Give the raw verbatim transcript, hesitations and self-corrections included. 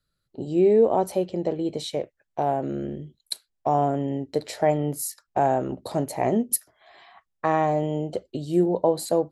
you are taking the leadership um, on the trends um, content, and you will also